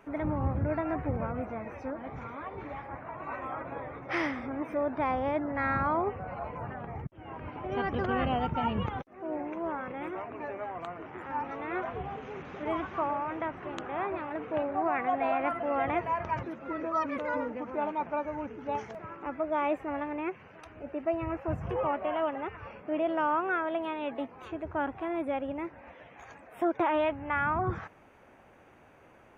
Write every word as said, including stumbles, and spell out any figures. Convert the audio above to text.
ഇതിന് മുകളിലൂടെ ഒന്ന് പോവാൻ വിചാരിച്ചു. I'm so tired now. പോവാണ്. അങ്ങനെ ഒരു ഫോണ്ടൊക്കെ ഉണ്ട്. ഞങ്ങൾ പോവുകയാണ്, നേരെ പോവാണ്. അപ്പോൾ ഗായ്സ് നമ്മളങ്ങനെ എത്തിയപ്പോൾ ഞങ്ങൾ ഫസ്റ്റ് ഫോട്ടോയിലാണ് കൊണ്ടുവന്നത്. വീഡിയോ ലോങ് ആവില്ല, ഞാൻ എഡിറ്റ് ചെയ്ത് കുറയ്ക്കാമെന്ന് വിചാരിക്കുന്നത്. So tired now.